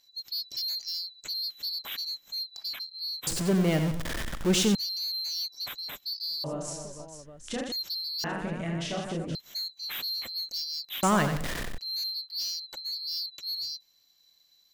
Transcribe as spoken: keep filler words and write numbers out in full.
To the men, wishing all of us, judging, laughing, and shuffling. Fine.